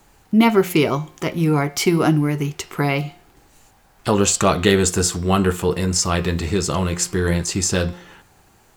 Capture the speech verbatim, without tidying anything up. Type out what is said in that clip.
Never feel that you are too unworthy to pray. Elder Scott gave us this wonderful insight into his own experience. He said,